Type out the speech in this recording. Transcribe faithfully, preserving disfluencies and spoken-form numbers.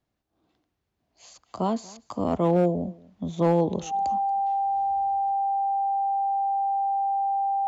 сказка роу золушка